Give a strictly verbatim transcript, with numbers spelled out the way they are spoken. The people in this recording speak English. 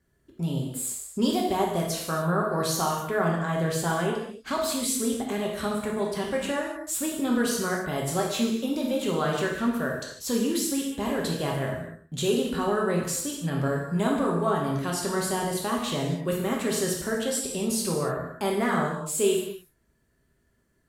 needs. Need a bed that's firmer or softer on either side? Helps you sleep at a comfortable temperature? Sleep Number smart beds let you individualize your comfort, so you sleep better together. J D Power ranks Sleep Number number one in customer satisfaction with mattresses purchased in-store. And now, save